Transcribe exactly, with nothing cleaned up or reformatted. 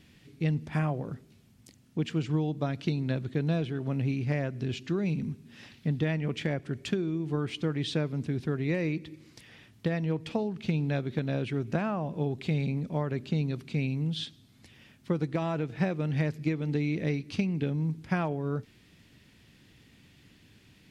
in power, which was ruled by King Nebuchadnezzar when he had this dream. In Daniel chapter two, verse thirty-seven through thirty-eight, Daniel told King Nebuchadnezzar, "Thou, O king, art a king of kings, for the God of heaven hath given thee a kingdom, power,